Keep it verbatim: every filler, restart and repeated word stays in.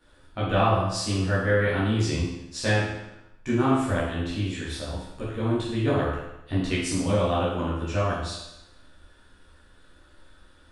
Abdallah, seeing her very uneasy, said, "Do not fret and tease yourself, but go into the yard and take some oil out of one of the jars."